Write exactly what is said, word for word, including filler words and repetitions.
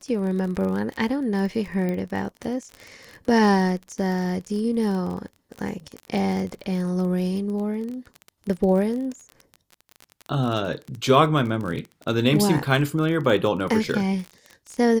Do you remember one? I don't know if you heard about this, but uh, do you know like Ed and Lorraine Warren, the Warrens? Uh, jog my memory. Uh, the names what? seem kind of familiar, but I don't know for okay. sure. Okay, so